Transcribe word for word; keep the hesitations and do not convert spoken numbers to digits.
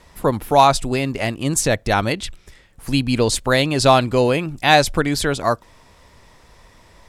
from frost, wind, and insect damage. Flea beetle spraying is ongoing as producers are